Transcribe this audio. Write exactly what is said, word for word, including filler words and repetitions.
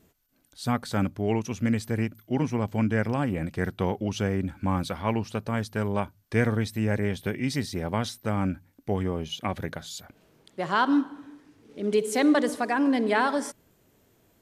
Saksan puolustusministeri Ursula von der Leyen kertoo usein maansa halusta taistella terroristijärjestö ISISiä vastaan Pohjois-Afrikassa. Wir haben im Dezember des vergangenen Jahres